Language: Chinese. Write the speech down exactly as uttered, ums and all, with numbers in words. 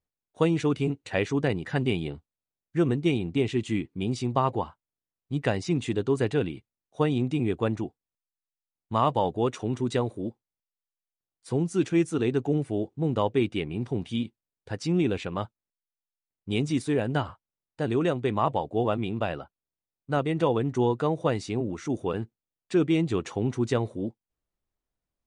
欢迎收听柴叔带你看电影，热门电影、电视剧、明星八卦，你感兴趣的都在这里，欢迎订阅关注。马保国重出江湖，从自吹自擂的功夫梦到被点名痛批，他经历了什么？年纪虽然大，但流量被马保国玩明白了。那边赵文卓刚唤醒武术魂，这边就重出江湖。